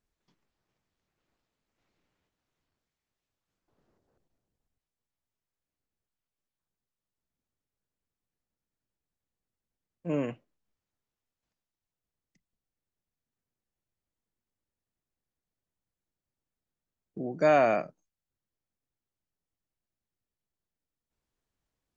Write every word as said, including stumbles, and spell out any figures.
อืมกูก็